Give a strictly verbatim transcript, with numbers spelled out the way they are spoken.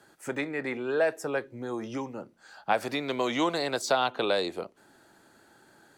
verdiende hij letterlijk miljoenen. Hij verdiende miljoenen in het zakenleven.